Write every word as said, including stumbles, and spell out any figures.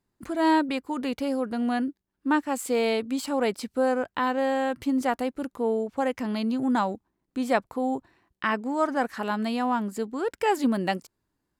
फोरा बेखौ दैथायहरदोंमोन, माखासे बिसावरायथिफोर आरो फिनजाथायफोरखौ फरायखांनायनि उनाव, बिजाबखौ आगु अर्डार खालामनायाव आं जोबोद गाज्रि मोनदांथि।